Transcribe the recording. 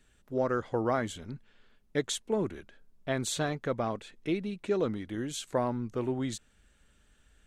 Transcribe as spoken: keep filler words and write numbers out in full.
Water Horizon exploded and sank about eighty kilometers from the Louisiana.